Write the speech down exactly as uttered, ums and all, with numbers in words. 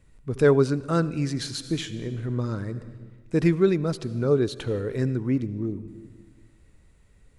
But there was an uneasy suspicion in her mind that he really must have noticed her in the reading room.